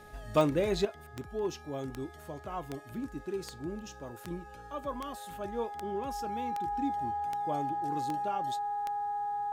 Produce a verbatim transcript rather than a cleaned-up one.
Bandeja, depois quando faltavam vinte e três segundos para o fim, Álvaro Masso falhou um lançamento triplo quando os resultados